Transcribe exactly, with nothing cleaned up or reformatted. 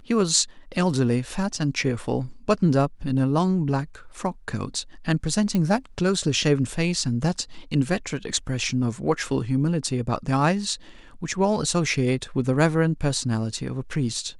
He was elderly, fat and cheerful, buttoned up in a long black frock coat, and presenting that closely shaven face and that inveterate expression of watchful humility about the eyes which we all associate with the reverend personality of a priest.